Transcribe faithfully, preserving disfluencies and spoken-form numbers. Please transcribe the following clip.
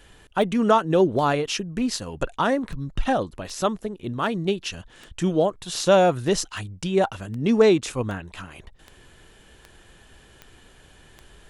I do not know why it should be so, but I am compelled by something in my nature to want to serve this idea of a new age for mankind.